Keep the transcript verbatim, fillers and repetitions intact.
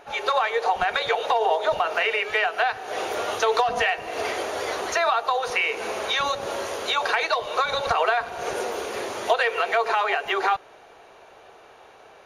見到話要同誒咩擁抱黃毓民理念嘅人咧，就割席，即係話到時要要啟動五區公投咧，我哋唔能夠靠人，要靠。